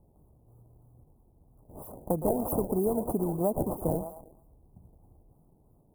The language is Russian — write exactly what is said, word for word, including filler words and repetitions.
Тогда еще приеду через два часа.